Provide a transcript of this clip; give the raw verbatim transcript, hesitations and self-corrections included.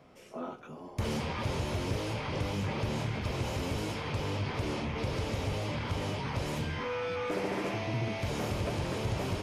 Fuck off.